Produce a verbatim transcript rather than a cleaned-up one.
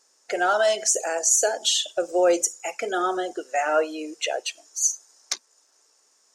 Economics, as such, avoids economic value judgments.